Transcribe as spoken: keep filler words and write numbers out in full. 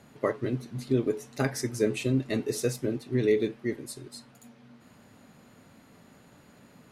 Department deal with tax exemption and assessment related grievances.